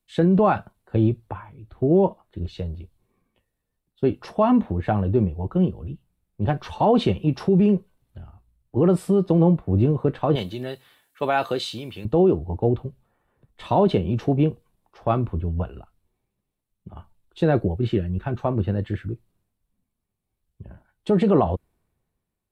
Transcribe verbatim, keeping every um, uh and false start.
身段可以摆脱这个陷阱。所以川普上来对美国更有利。你看朝鲜一出兵啊，俄罗斯总统普京和朝鲜金正恩说白了和习近平都有过沟通，朝鲜一出兵，川普就稳了啊。现在果不其然，你看川普现在支持率，就是这个老